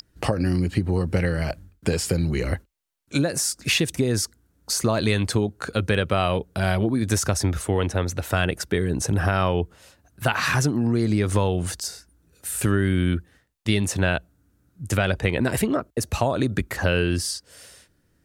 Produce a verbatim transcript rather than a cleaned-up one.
partnering with people who are better at this than we are. Let's shift gears slightly and talk a bit about uh, what we were discussing before in terms of the fan experience and how that hasn't really evolved through the internet developing. And I think that is partly because